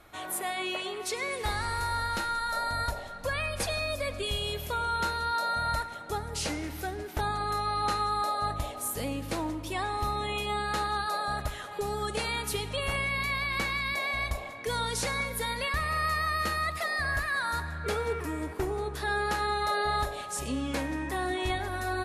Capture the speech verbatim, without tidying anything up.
彩云之那归去的地方，往事芬芳，随风飘扬，蝴蝶诀别，歌声在两塔，泸沽湖畔，行人荡漾。